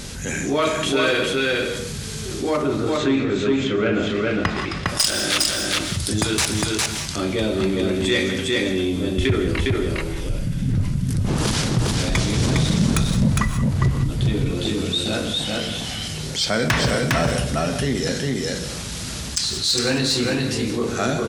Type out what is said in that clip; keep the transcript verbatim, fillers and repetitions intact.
What, uh, uh, what is the what secret is the of serenity? serenity? Uh, uh, is it, is it, I gather you reject, reject any material, material, uh, material, material, silence, silence, not, not a yet, yet. Serenity, serenity, what, huh?